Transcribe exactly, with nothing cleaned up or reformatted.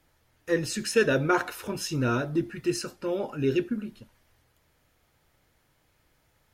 Elle succède à Marc Francina, député sortant Les Républicains.